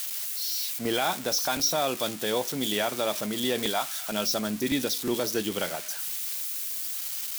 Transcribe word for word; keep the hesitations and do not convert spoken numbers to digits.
Milà descansa al panteó familiar de la família Milà en el cementiri d'Esplugues de Llobregat.